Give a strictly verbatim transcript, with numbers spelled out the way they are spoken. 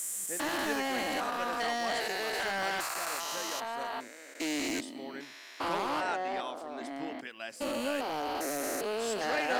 And you did a great job, but as I watched it myself, I just got to tell y'all something this morning. Don't lie to y'all from this pulpit last Sunday. Straight up.